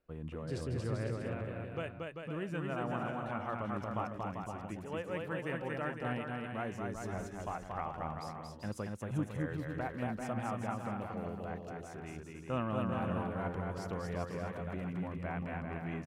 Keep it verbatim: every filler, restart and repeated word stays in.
enjoy just it. Enjoy it. Yeah. Yeah. But, but but the reason that I want to kind of harp on these plot points is like, like for example, Dark Knight Rises has plot problems, and it's like it's like who cares? Batman somehow got from the hole back to the city. Doesn't really matter. We're wrapping the story up. There's not going to be any more Batman movies.